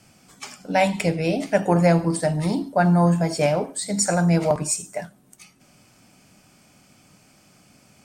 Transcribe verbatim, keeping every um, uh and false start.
L'any que ve recordeu-vos de mi quan no us vegeu sense la meua visita.